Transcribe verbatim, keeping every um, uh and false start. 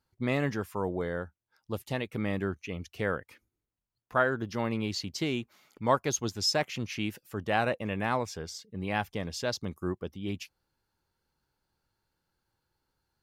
manager for Aware, Lieutenant Commander James Carrick. Prior to joining A C T, Marcus was the section chief for data and analysis in the Afghan Assessment Group at the H